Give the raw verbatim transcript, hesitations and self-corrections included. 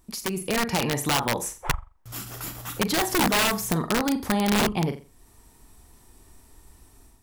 these airtightness levels. It just involves some early planning and